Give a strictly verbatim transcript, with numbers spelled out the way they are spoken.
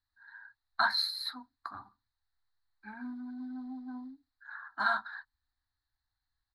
あ、そっか。うーん。あ、